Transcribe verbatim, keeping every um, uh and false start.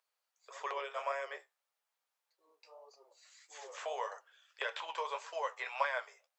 The full one in Miami? two thousand four. Four. Yeah, two thousand four in Miami.